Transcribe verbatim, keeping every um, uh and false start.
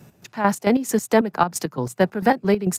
past any systemic obstacles that prevent Lading's